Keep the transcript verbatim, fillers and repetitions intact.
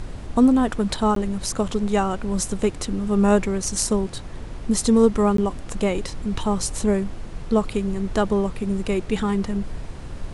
On the night when Tarling of Scotland Yard was the victim of a murderous assault, Mister Milburgh unlocked the gate and passed through, locking and double-locking the gate behind him.